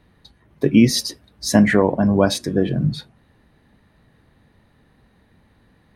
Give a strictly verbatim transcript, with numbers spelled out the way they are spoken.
The East, Central and West Divisions.